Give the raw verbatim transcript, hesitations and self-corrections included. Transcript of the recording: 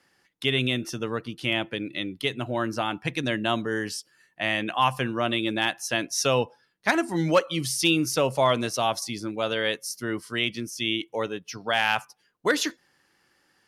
getting into the rookie camp and, and getting the horns on, picking their numbers, and off and running in that sense. So kind of from what you've seen so far in this offseason, whether it's through free agency or the draft, where's your